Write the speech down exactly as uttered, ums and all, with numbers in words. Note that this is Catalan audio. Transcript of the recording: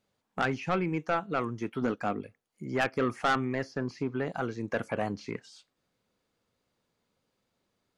Això limita la longitud del cable, ja que el fa més sensible a les interferències.